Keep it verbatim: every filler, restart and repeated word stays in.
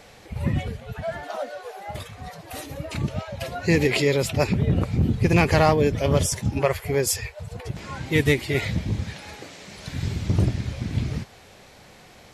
ये देखिए रास्ता कितना खराब हो जाता है बर्फ बर्फ की वजह से। ये देखिए